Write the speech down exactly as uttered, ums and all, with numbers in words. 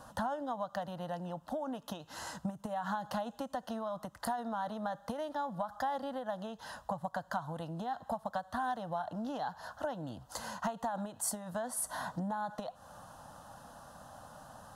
taunga wakarererangi o Pōneke me te aha kai te takiwa o te kaumārima terenga wakarererangi kua whakakahorengia, kua whakatārewa ngia rangi. Hei tā Met Service, nā te